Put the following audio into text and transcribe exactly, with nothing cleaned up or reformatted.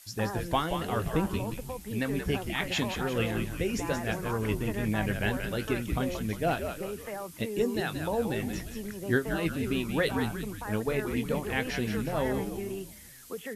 that define our thinking, and then we take actions early on based on that early thinking, that event, like getting punched in the gut. And in that moment, your life is being written in a way that you don't actually know